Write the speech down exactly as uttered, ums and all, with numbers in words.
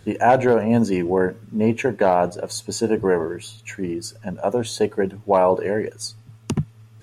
The Adro-Anzi were nature gods of specific rivers, trees, and other sacred wild areas.